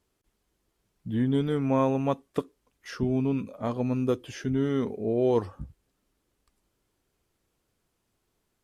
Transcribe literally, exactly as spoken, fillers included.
Дүйнөнү маалыматтык чуунун агымында түшүнүү оор.